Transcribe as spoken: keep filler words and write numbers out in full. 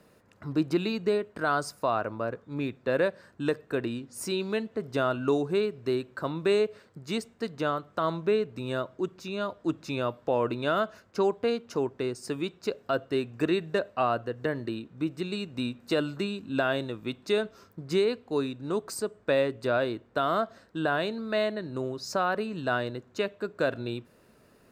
बिजली दे transformer, metre, लकड़ी, cement जां लोहे दे खंबे, जिस्त जां तांबे दीआं उच्चियां उच्चियां पौड़ियां, छोटे छोटे स्विच अते ग्रिड आदि डंडी बिजली दी चलदी लाइन विच जे कोई नुक्स पै जाए तां लाइनमैन नूं सारी लाइन चैक करनी